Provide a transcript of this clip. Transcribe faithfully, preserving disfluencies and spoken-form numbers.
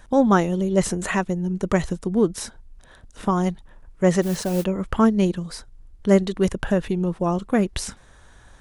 All my early lessons have in them the breath of the woods, the fine, resinous odour of pine needles, blended with the perfume of wild grapes.